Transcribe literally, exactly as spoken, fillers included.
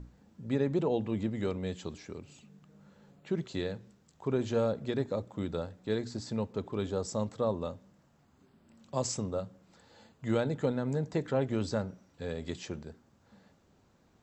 birebir olduğu gibi görmeye çalışıyoruz. Türkiye kuracağı gerek Akkuyu'da gerekse Sinop'ta kuracağı santralla aslında güvenlik önlemlerini tekrar gözden geçirdi.